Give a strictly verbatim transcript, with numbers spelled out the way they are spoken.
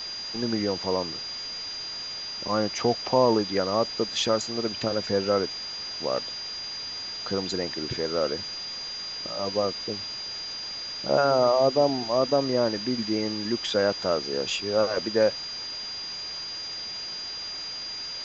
yirmi milyon falandı. Yani çok pahalıydı yani. Hatta dışarısında da bir tane Ferrari vardı. Kırmızı renkli bir Ferrari. Aa, baktım. Ha, adam adam yani bildiğin lüks hayat tarzı yaşıyor. Ha, bir de